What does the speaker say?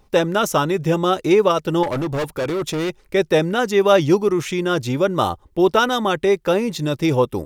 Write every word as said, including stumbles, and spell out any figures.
તેમના સાનિધ્યમાં એ વાતનો અનુભવ કર્યો છે કે તેમના જેવા યુગઋષિના જીવનમાં પોતાના માટે કંઈ જ નથી હોતું.